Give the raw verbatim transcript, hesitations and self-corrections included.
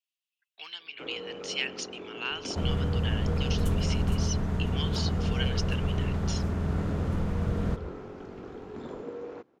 Una minoria d'ancians i malalts no abandonaren llurs domicilis i molts foren exterminats.